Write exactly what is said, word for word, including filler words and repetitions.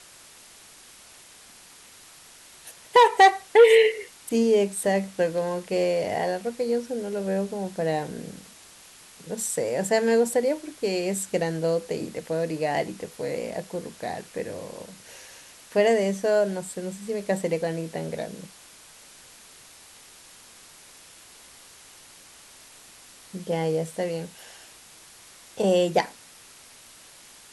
Sí, exacto, como que a la Roca Johnson no lo veo como para, mm, no sé, o sea, me gustaría porque es grandote y te puede obligar y te puede acurrucar, pero fuera de eso, no sé, no sé si me casaría con alguien tan grande. Ya, ya está bien. Eh, ya.